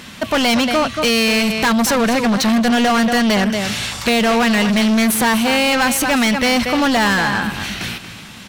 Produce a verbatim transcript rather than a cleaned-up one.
Polémico, eh, estamos seguros de que mucha gente no lo va a entender, pero bueno, el, el mensaje básicamente es como la